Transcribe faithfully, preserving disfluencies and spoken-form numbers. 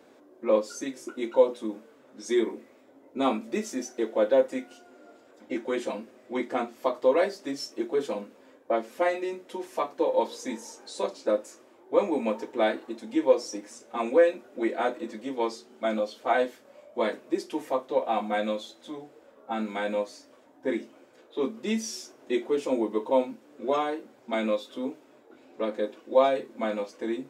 plus six equal to zero. Now, this is a quadratic equation. We can factorize this equation by finding two factors of six such that when we multiply, it will give us six, and when we add, it will give us minus five y. These two factors are minus two and minus three. So this equation will become y minus two bracket y minus three